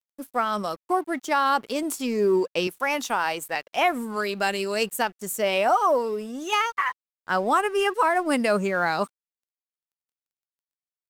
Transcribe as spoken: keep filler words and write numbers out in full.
from a corporate job into a franchise that everybody wakes up to say, oh, yeah, I want to be a part of Window Hero.